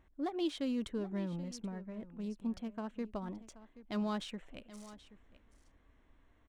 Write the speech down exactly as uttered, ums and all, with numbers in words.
Let me show you to a room, Miss Margaret, where you can take off your bonnet and wash your face.